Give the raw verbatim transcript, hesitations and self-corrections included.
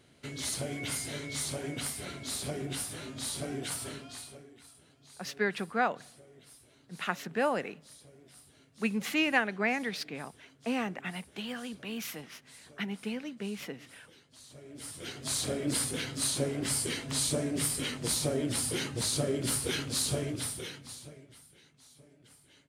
of spiritual growth and possibility. We can see it on a grander scale and on a daily basis. On a daily basis.